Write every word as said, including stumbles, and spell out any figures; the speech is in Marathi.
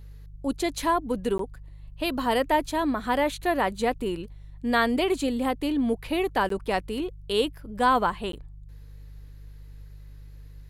उचछा बुद्रुक हे भारताच्या महाराष्ट्र राज्यातील नांदेड जिल्ह्यातील मुखेड तालुक्यातील एक गाव आहे.